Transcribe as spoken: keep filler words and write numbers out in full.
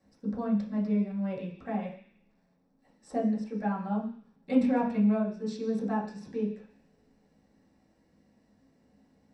"The point, my dear young lady, pray," said Mister Brownlow, interrupting Rose as she was about to speak.